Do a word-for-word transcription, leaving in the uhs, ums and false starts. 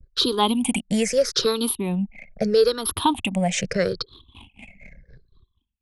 She led him to the easiest chair in his room and made him as comfortable as she could.